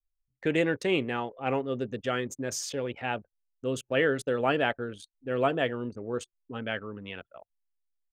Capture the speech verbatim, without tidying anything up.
could entertain. Now, I don't know that the Giants necessarily have those players. Their linebackers, their linebacker room is the worst linebacker room in the N F L.